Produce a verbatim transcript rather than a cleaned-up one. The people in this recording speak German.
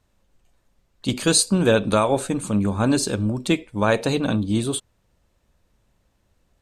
Die Christen werden daraufhin von Johannes ermutigt, weiterhin an Jesus